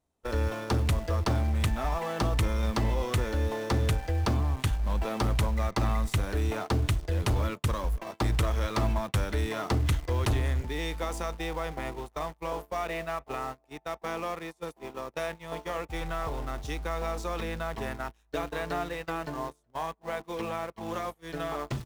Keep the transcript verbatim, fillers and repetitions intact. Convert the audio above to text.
Móntate en mi nave, no te demores. No te me pongas tan seria. Llegó el prof, aquí traje la materia. Oye, indica sativa y me gustan flow, farina blanquita, pelo rizo, estilo de New Yorkina. Una chica gasolina llena de adrenalina, no smoke regular, pura fina.